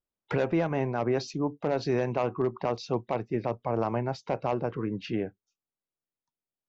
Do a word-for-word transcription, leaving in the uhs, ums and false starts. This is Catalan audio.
Prèviament havia sigut president del grup del seu partit al Parlament Estatal de Turíngia.